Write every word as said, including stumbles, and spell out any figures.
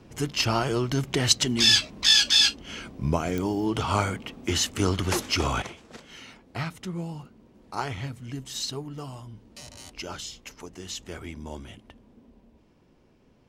the child of destiny. My old heart is filled with joy. After all, I have lived so long just for this very moment.